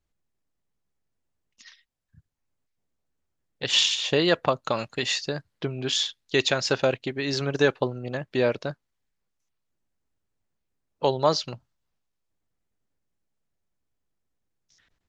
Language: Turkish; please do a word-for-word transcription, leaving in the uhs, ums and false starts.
E şey yapak kanka işte dümdüz. Geçen sefer gibi İzmir'de yapalım yine bir yerde. Olmaz mı?